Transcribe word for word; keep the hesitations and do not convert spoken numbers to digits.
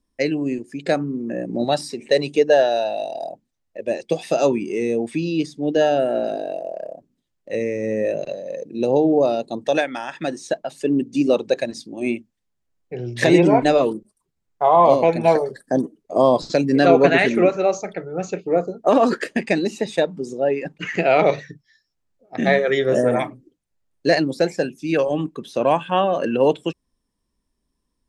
حلو. وفي كم ممثل تاني كده بقى تحفة قوي. آه، وفي اسمه ده آه، اللي هو كان طالع مع احمد السقا في فيلم الديلر ده، كان اسمه ايه؟ خالد الديلر. النبوي. اه اه خالد كان خ... نبوي. كان اه خالد ايه ده، النبوي هو كان برضه في عايش في ال... الوقت ده اصلا؟ كان بيمثل في الوقت ده؟ اه كان لسه شاب صغير. اه، حاجه غريبه آه، الصراحه. لا المسلسل فيه عمق بصراحة، اللي هو تخش